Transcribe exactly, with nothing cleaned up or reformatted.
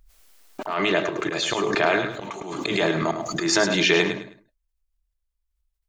Parmi la population locale, on trouve également des indigènes.